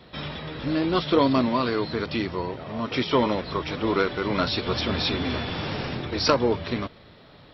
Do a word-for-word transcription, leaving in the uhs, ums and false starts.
Nel nostro manuale operativo non ci sono procedure per una situazione simile. Pensavo che non...